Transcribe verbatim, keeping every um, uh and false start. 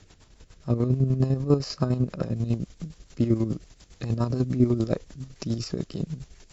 I will never sign any bill another bill like this again.